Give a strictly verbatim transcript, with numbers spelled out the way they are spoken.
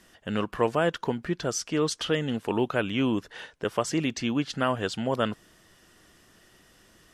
and will provide computer skills training for local youth. The facility, which now has more than